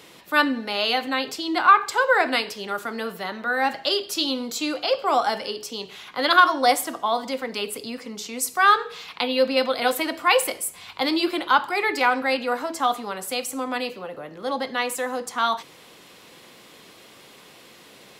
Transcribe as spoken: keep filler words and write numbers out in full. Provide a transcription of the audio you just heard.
from May of nineteen to October of nineteen, or from November of eighteen to April of eighteen. And then I'll have a list of all the different dates that you can choose from, and you'll be able to, it'll say the prices. And then you can upgrade or downgrade your hotel if you want to save some more money, if you want to go in a little bit nicer hotel.